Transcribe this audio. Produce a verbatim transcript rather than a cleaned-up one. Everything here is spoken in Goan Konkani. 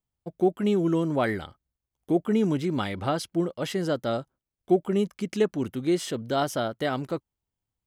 हांव कोंकणी उलोवन वाडलां. कोंकणी म्हजी मायभास पूण अशें जाता, कोंकणींत कितले पुर्तुगेज शब्द आसा ते आमकां